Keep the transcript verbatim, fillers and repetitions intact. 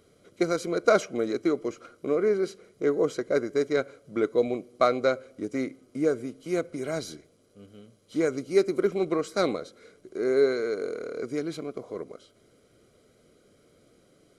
Και θα συμμετάσχουμε, γιατί όπως γνωρίζεις, εγώ σε κάτι τέτοια μπλεκόμουν πάντα, γιατί η αδικία πειράζει. Mm-hmm. Και η αδικία τη βρίσκουμε μπροστά μας. Ε, διαλύσαμε το χώρο μας.